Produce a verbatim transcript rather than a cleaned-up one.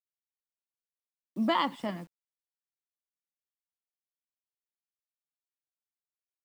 بقى بشغف.